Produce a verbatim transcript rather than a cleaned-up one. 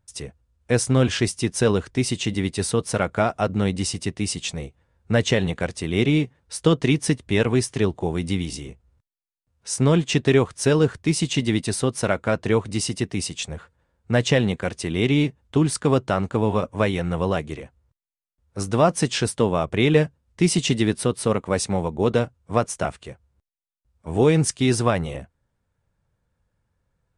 эс ноль шесть целых тысяча девятьсот сорок одна десятитысячной, начальник артиллерии сто тридцать первой стрелковой дивизии. С ноль четыре целых тысяча девятьсот сорок три десятитысячных, начальник артиллерии Тульского танкового военного лагеря. С двадцать шестого апреля тысяча девятьсот сорок восьмого года в отставке. Воинские звания.